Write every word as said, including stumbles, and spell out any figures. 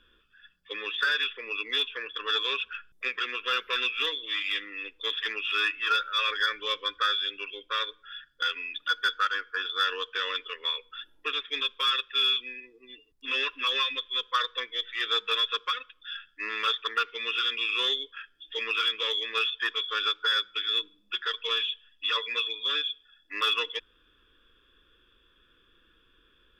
Fomos sérios, fomos humildes, fomos trabalhadores, cumprimos bem o plano de jogo e conseguimos ir alargando a vantagem do resultado um, até estar em seis a zero até ao intervalo. Depois, na segunda parte, não, não há uma segunda parte tão conseguida da nossa parte, mas também fomos gerindo o jogo, fomos gerindo algumas situações até de, de cartões e algumas lesões, mas não